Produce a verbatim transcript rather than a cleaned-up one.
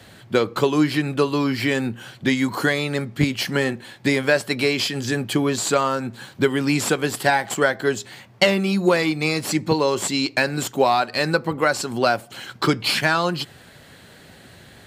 The collusion, delusion, the Ukraine impeachment, the investigations into his son, the release of his tax records. Any way Nancy Pelosi and the squad and the progressive left could challenge